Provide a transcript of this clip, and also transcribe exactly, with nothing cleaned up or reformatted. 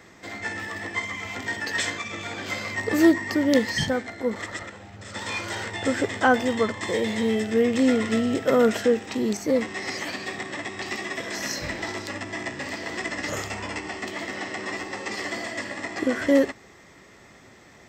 तुम्हें सबको तो फिर आगे बढ़ते हैं वेरी वी और फिर टी से तो फिर